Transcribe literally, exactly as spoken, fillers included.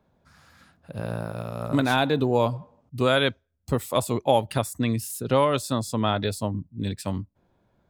Eh, Men är det då, då är det perf- alltså avkastningsrörelsen som är det som ni liksom